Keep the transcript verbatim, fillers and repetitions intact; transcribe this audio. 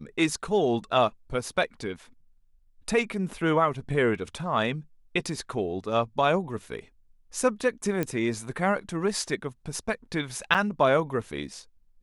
is called a perspective. Taken throughout a period of time, it is called a biography. Subjectivity is the characteristic of perspectives and biographies.